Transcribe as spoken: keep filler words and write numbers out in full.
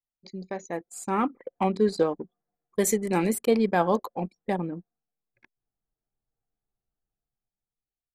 C'est une façade simple, en deux ordres, précédée d'un escalier baroque en piperno.